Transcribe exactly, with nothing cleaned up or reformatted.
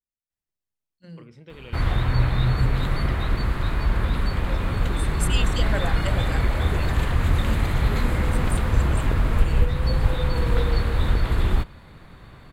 Mm. Porque siento que lo elegimos tarde. Sí, sí, es verdad, es verdad. Sí, sí, sí, sí, sí.